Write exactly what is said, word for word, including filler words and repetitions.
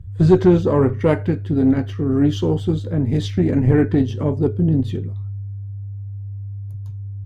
Visitors are attracted to the natural resources and history and heritage of the peninsula.